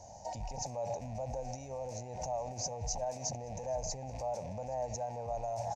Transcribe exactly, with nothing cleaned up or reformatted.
की किस्मत बदल दी और ये था उन्नीस सौ छियालीस में दरिया सिंध पर बनाया जाने वाला